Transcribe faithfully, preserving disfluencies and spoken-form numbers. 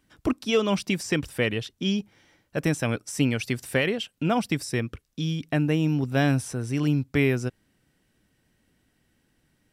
Porque eu não estive sempre de férias e, atenção, sim, eu estive de férias, não estive sempre e andei em mudanças e limpeza.